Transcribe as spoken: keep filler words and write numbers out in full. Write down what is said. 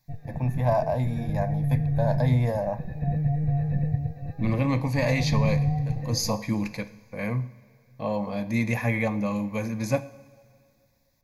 يكون فيها أي يعني فك... أي من غير ما يكون فيها اي شوائب، قصه بيور كده، فاهم؟ اه، ما دي دي حاجه جامده أوي، بس بالذات